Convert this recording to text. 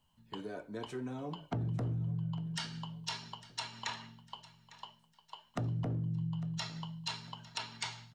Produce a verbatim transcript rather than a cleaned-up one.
Hear that metronome? Metronome.